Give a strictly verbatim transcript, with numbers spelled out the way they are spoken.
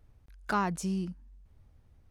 काजी